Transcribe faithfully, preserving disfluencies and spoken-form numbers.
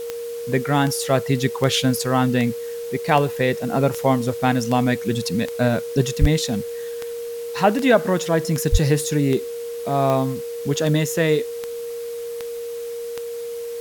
the grand strategic questions surrounding the caliphate and other forms of pan-Islamic legitima- uh, legitimation. How did you approach writing such a history, um, which I may say